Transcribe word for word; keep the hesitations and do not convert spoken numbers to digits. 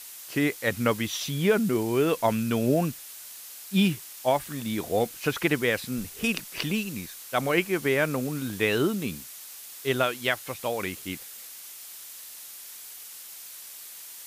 til, at når vi siger noget om nogen i offentlige rum, så skal det være sådan helt klinisk. Der må ikke være nogen ladning. Eller jeg forstår det ikke helt.